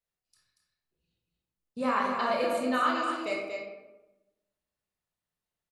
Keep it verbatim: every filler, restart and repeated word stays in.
Yeah, uh, it's not easy